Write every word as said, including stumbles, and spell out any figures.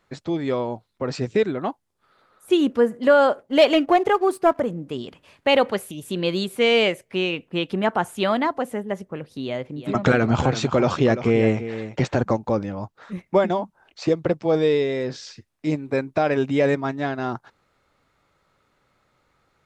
estudio, por así decirlo, ¿no? Sí, pues lo, le, le encuentro gusto a aprender, pero pues sí, si me dices que, que, que me apasiona, pues es la psicología, No, claro, definitivamente. mejor psicología que, que estar con código. Bueno, siempre puedes intentar el día de mañana